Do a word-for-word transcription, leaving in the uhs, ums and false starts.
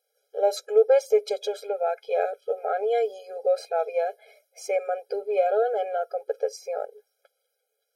Los clubes de Checoslovaquia, Rumania y Yugoslavia se mantuvieron en la competición.